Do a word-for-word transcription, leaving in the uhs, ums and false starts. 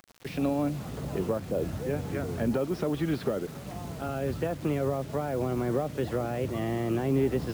on. It rocked out. Yeah, yeah. And Douglas, how would you describe it? Uh, it was definitely a rough ride, one of my roughest rides, and I knew this is